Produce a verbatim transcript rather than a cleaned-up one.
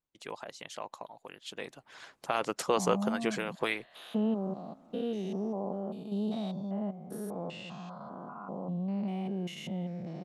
酒、海鲜、烧烤或者之类的。它的特色可能就是哦，会，